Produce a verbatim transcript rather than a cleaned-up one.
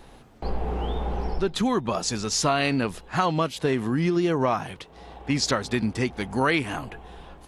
The tour bus is a sign of how much they've really arrived. These stars didn't take the Greyhound.